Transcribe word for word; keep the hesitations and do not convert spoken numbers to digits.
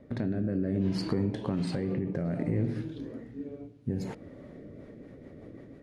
Another line is going to coincide with our F. Just